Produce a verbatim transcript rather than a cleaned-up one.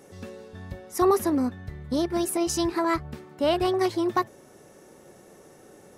そもそも イーブイ 推進派は停電が頻発